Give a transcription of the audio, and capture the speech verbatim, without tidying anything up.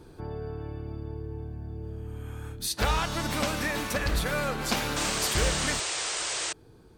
Start with good intentions. Strictly